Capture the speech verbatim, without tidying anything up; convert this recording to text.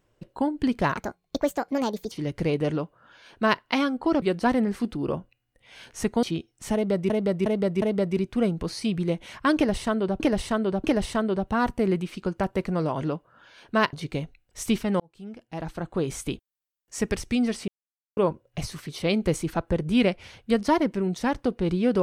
È complicato. E questo non è difficile crederlo, ma è ancora viaggiare nel futuro. Secondo me sarebbe, addirebbe, addirebbe, addirebbe addirittura impossibile, anche lasciando da, anche lasciando da, anche lasciando da parte le difficoltà tecnologiche. Ma Stephen Hawking era fra questi. Se per spingersi nel futuro è sufficiente, si fa per dire, viaggiare per un certo periodo